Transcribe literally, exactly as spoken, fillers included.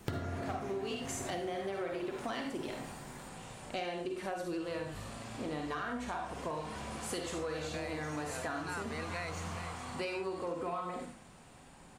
a couple of weeks, and then they're ready to plant again. And because we live in a non-tropical situation here in Wisconsin, they will go dormant